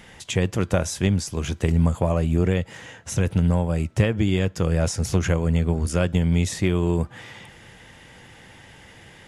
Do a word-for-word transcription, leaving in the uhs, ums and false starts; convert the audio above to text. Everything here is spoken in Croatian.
Četvrta, svim slušateljima hvala Jure, sretna nova i tebi. Eto, ja sam slušao njegovu zadnju emisiju